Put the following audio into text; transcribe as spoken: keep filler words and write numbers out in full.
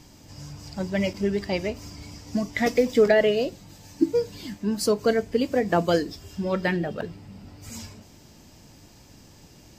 Husband एथि भी खाइबे मुठाटे चूड़ा रे सोकर रखली पूरा डबल मोर देन डबल।